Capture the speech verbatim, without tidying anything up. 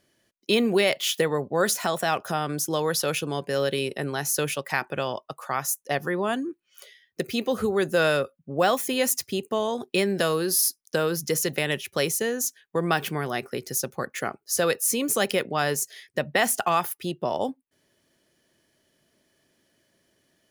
in which there were worse health outcomes, lower social mobility, and less social capital across everyone. The people who were the wealthiest people in those those disadvantaged places were much more likely to support Trump. So it seems like it was the best off people